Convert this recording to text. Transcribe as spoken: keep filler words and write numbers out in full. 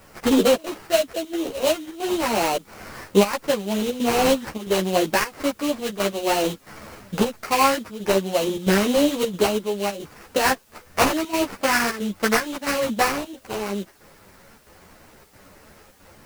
He taking me every had. Lots of winning eggs. We gave away bicycles. We gave away gift cards. We gave away money. We gave away stuffed animals from Fernando Valley Bank and